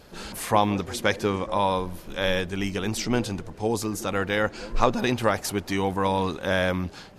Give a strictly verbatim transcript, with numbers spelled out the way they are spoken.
From the perspective of uh, the legal instrument and the proposals that are there, how that interacts with the overall um,